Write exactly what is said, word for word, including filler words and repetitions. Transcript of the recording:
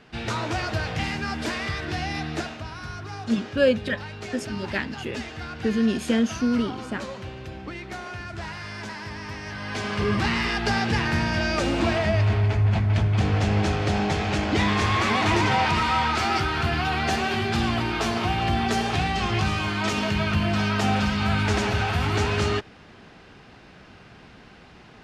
你对整事情的感觉，就是你先梳理一下。